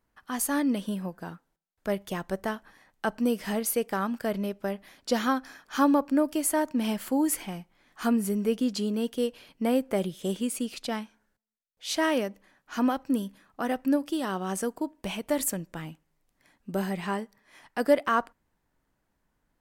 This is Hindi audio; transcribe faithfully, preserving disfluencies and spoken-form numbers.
आसान नहीं होगा, पर क्या पता अपने घर से काम करने पर, जहाँ हम अपनों के साथ महफूज हैं, हम जिंदगी जीने के नए तरीके ही सीख जाएं। शायद हम अपनी और अपनों की आवाज़ों को बेहतर सुन पाएं। बहरहाल, अगर आप